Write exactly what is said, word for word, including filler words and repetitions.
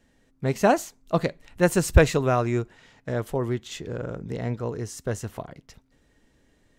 Make sense? Okay, that's a special value uh, for which uh, the angle is specified.